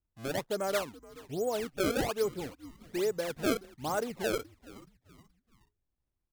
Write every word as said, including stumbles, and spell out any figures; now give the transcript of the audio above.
Okay madam, હું અહીં આવ્યો છું. તે બેઠક મારી છે.